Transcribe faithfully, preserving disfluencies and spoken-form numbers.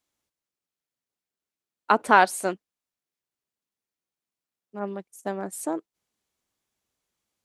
Atarsın. Almak istemezsen